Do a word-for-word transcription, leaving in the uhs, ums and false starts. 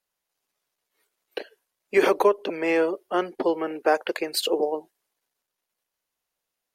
You have got the Mayor and Pullman backed against a wall.